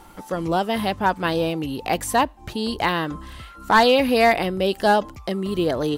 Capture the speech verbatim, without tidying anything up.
from Love and Hip Hop Miami. Accept P M. Fire hair and makeup immediately.